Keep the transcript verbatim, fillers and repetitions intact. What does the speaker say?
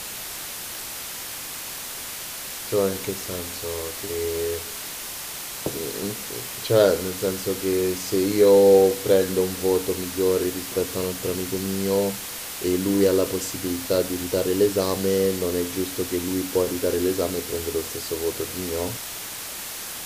Cioè, in che senso? Che... Cioè, nel senso che se io prendo un voto migliore rispetto a un altro amico mio e lui ha la possibilità di ridare l'esame, non è giusto che lui può ridare l'esame e prendere lo stesso voto mio?